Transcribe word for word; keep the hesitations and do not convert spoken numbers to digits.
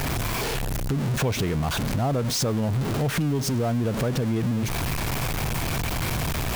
Vorschläge machen. Na, das ist also noch offen sozusagen, wie das weitergeht.